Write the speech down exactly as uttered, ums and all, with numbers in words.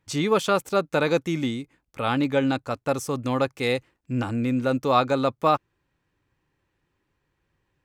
ಜೀವಶಾಸ್ತ್ರದ್ ತರಗತಿಲಿ ಪ್ರಾಣಿಗಳ್ನ ಕತ್ತರ್ಸೋದ್ ನೋಡಕ್ಕೆ ನನ್ನಿಂದ್ಲಂತೂ ಆಗಲ್ಲಪ್ಪ.